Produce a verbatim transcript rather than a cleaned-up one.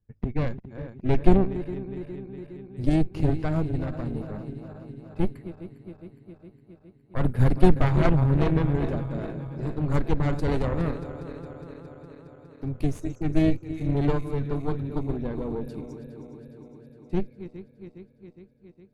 ठीक है, लेकिन ये खिलता है बिना पानी का, ठीक, और घर के बाहर होने में मिल जाता है। जैसे तुम घर के बाहर चले जाओ ना, तुम किसी से भी मिलो फिर तो वो तुमको मिल जाएगा वो चीज, ठीक।